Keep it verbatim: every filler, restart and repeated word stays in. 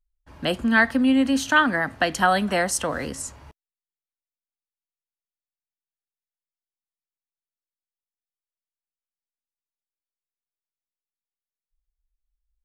making our community stronger by telling their stories.